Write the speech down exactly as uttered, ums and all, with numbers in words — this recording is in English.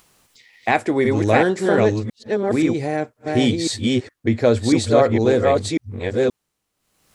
After we learn from it, we have peace because we start living